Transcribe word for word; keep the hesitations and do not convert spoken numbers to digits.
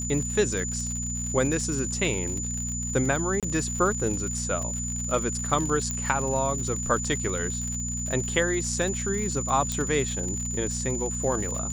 In physics, when this is attained, the memory disburthens itself of its cumbrous catalogs of particulars and carries centuries of observation in a single formula.